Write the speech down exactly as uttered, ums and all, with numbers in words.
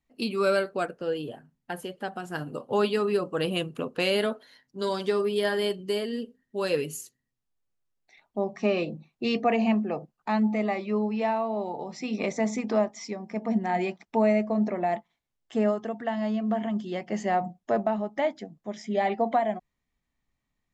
y llueve el cuarto día. Así está pasando. Hoy llovió, por ejemplo, pero no llovía desde el jueves. Ok, y por ejemplo, ante la lluvia o, o sí, esa situación que pues nadie puede controlar, ¿qué otro plan hay en Barranquilla que sea pues bajo techo? Por si algo para